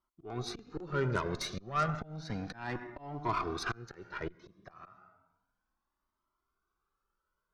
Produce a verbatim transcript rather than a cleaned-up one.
黃師傅去牛池灣豐盛街幫個後生仔睇跌打。